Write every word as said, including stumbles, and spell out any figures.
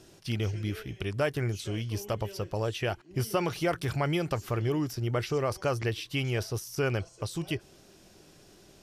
Тиля, убив и предательницу, и гестаповца-палача. Из самых ярких моментов формируется небольшой рассказ для чтения со сцены. По сути,